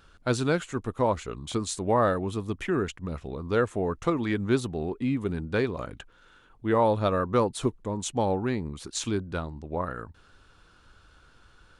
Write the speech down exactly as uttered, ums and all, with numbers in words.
As an extra precaution, since the wire was of the purest metal and therefore totally invisible even in daylight, we all had our belts hooked on small rings that slid down the wire.